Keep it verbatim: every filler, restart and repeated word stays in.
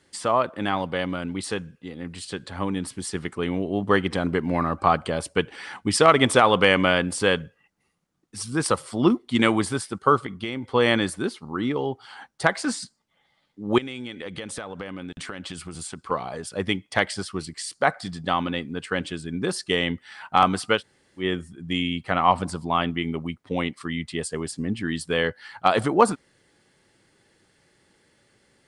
saw it in Alabama, and we said, you know, just to, to hone in specifically, and we'll, we'll break it down a bit more in our podcast, but we saw it against Alabama and said, is this a fluke? You know, was this the perfect game plan? Is this real? Texas winning in, against Alabama in the trenches was a surprise. I think Texas was expected to dominate in the trenches in this game, um, especially with the kind of offensive line being the weak point for U T S A with some injuries there. Uh, if it wasn't